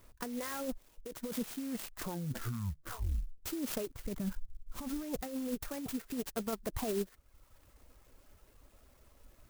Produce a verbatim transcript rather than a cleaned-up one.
and now it was a huge T-shaped figure, hovering only twenty feet above the pave.